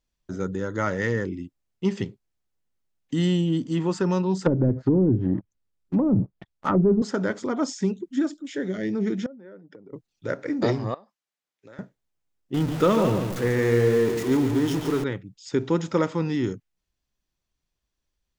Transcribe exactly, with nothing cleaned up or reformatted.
a D H L, enfim. E, e você manda um Sedex hoje, mano, às vezes o Sedex leva cinco dias para chegar aí no Rio de Janeiro, entendeu? Dependendo, Aham. né? Então, é, eu vejo, por exemplo, setor de telefonia.